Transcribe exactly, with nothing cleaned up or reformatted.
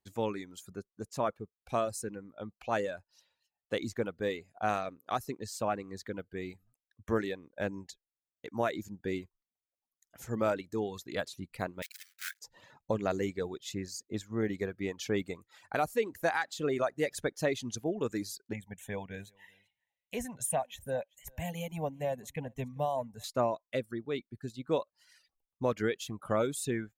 volumes for the, the type of person and, and player that he's going to be. Um, I think this signing is going to be brilliant, and it might even be from early doors that he actually can make it on La Liga, which is is really going to be intriguing. And I think that actually, like, the expectations of all of these these midfielders isn't such that there's barely anyone there that's going to demand the start every week, because you've got Modric and Kroos, who